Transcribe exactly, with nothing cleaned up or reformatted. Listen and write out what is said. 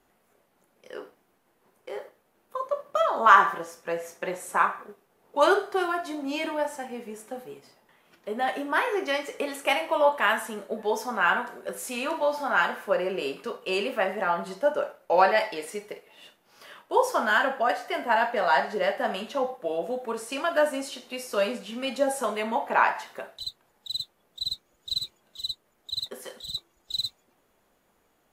eu, eu, faltam palavras para expressar o quanto eu admiro essa revista Veja. E mais adiante, eles querem colocar assim, o Bolsonaro, se o Bolsonaro for eleito, ele vai virar um ditador. Olha esse trecho. Bolsonaro pode tentar apelar diretamente ao povo por cima das instituições de mediação democrática.